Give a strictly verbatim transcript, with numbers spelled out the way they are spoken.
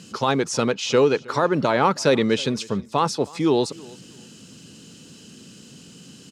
Climate summits show that carbon dioxide emissions from fossil fuels